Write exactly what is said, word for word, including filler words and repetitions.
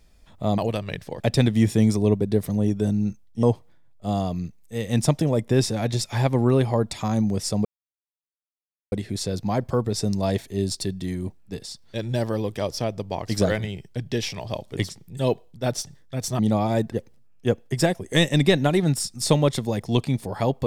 Um, not what I'm made for. I tend to view things a little bit differently than, you know, um, and something like this, I just, I have a really hard time with somebody who says my purpose in life is to do this and never look outside the box exactly. for any additional help. It's, Ex- nope, that's, that's not, you know, I, yep, yep exactly. And, and again, not even so much of like looking for help, but